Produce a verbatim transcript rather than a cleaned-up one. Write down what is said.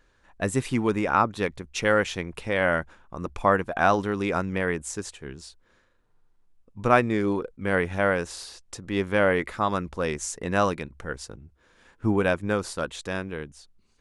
as if he were the object of cherishing care on the part of elderly unmarried sisters. But I knew Mary Harris to be a very commonplace, inelegant person, who would have no such standards.